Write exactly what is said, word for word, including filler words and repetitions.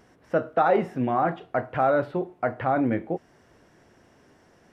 सत्ताईस मार्च अठारह सौ अट्ठानवे को